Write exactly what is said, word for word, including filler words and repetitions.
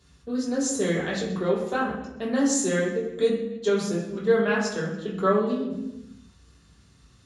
It was necessary I should grow fat, and necessary that good Joseph, your master, should grow lean.